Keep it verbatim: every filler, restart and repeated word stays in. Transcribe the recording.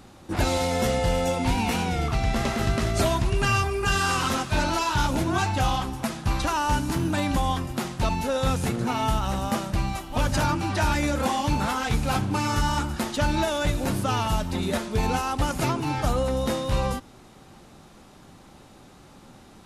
สมน้ำหน้ากะลาหัวเจาะฉันไม่เหมาะกับเธอสิท่าพอช้ำใจร้องไห้กลับมาฉันเลยอุตส่าห์เจียดเวลามาซ้ำเติม